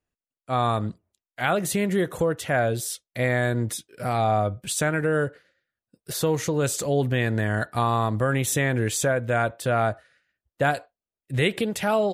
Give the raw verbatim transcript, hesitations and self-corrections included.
um, Alexandria Cortez and uh, Senator Socialist old man there, um, Bernie Sanders, said that uh, that they can tell